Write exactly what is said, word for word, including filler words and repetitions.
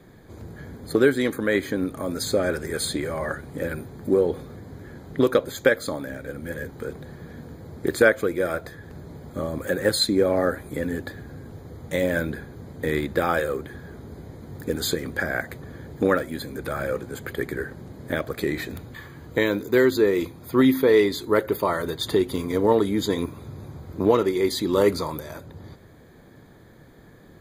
So there's the information on the side of the S C R, and we'll look up the specs on that in a minute, but it's actually got um, an S C R in it and a diode in the same pack. And we're not using the diode in this particular application. And there's a three-phase rectifier that's taking, and we're only using one of the A C legs on that.